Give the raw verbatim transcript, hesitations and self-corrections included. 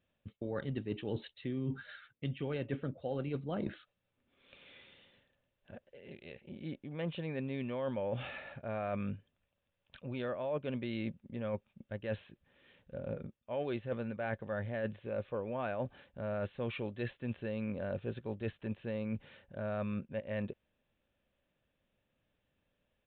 for individuals to enjoy a different quality of life. Uh, you mentioning the new normal, um, we are all going to be, you know, I guess, uh, always have in the back of our heads uh, for a while, uh, social distancing, uh, physical distancing, um, and